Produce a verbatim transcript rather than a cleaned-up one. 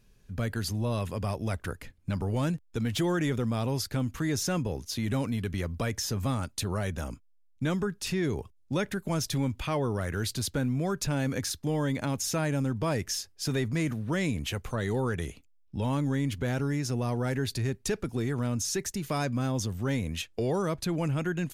Bikers love about Lectric. Number one, the majority of their models come pre-assembled, so you don't need to be a bike savant to ride them. Number two, Lectric wants to empower riders to spend more time exploring outside on their bikes, so they've made range a priority. Long-range batteries allow riders to hit typically around sixty-five miles of range or up to one hundred